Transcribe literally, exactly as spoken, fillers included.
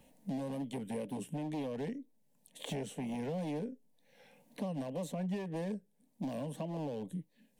너는 집대야도 쓰는 게 요래 제수 이라요 다 나바 산제베 나랑 삼을로기